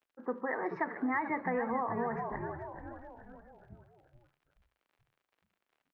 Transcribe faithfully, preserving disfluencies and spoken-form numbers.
Утопилися в князя та його гостя.